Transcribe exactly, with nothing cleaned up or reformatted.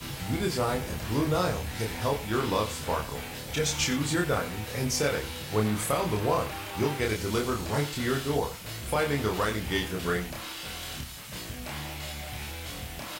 UDesign and Blue Nile can help your love sparkle. Just choose your diamond and setting. When you've found the one, you'll get it delivered right to your door. Finding the right engagement ring